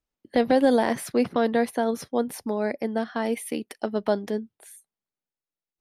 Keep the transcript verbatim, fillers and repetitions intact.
Nevertheless, we find ourselves once more in the high seat of abundance.